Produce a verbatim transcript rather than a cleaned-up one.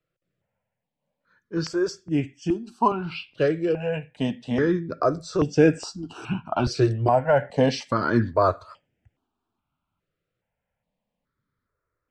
Es ist nicht sinnvoll, strengere Kriterien anzusetzen als in Marrakesch vereinbart.